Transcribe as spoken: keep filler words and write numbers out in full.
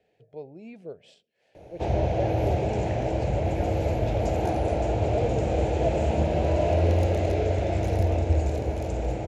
believers, which